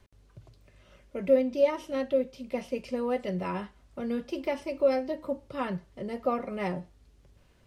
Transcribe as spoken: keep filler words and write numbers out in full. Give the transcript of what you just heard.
Rydw i'n deall nad wyt ti'n gallu clywed yn dda, ond wyt ti'n gallu gweld y cwpan yn y gornel.